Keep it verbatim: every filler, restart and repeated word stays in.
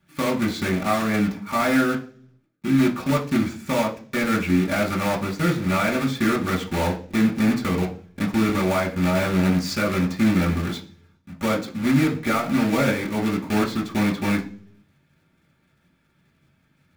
focusing our entire collective thought energy as an office. There's nine of us here at Riskwell in, in total, including my wife and I, and seven team members. But we have gotten away over the course of twenty twenty